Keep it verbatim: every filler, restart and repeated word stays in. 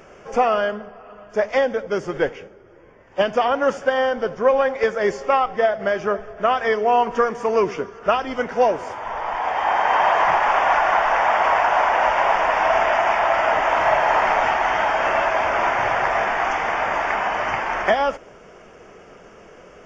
time to end this addiction. And to understand that drilling is a stopgap measure, not a long-term solution, not even close. As